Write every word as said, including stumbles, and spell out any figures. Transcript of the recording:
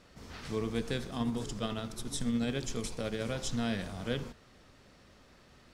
որովհետև ամբողջ բանակցությունները չորս տարի առաջ նա է արել